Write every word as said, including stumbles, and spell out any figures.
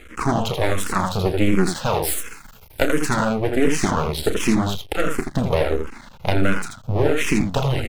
caught Earth out of Adina's health and returned with the assurance that she was perfectly well and that were she dying,